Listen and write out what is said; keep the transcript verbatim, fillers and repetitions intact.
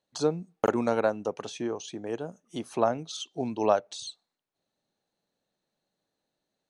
Es caracteritzen per una gran depressió cimera i flancs ondulats.